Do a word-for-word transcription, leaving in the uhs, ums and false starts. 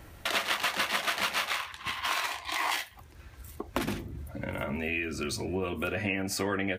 And on these, there's a little bit of hand sorting.